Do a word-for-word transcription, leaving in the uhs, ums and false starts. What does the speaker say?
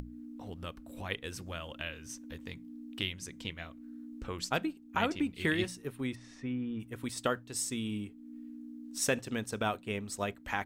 holding up quite as well as I think games that came out post. I'd be I would be curious if we see if we start to see sentiments about games like Pac